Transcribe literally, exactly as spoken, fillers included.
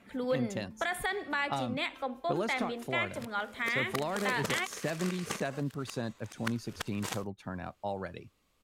intense. Um, but let's talk Florida. So Florida is at seventy-seven percent of twenty sixteen total turnout already.